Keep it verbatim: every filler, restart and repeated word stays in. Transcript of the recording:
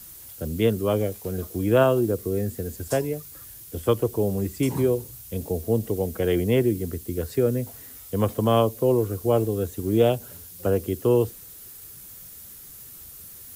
también lo haga con el cuidado y la prudencia necesaria. Nosotros como municipio, en conjunto con Carabineros y Investigaciones, hemos tomado todos los resguardos de seguridad para que todos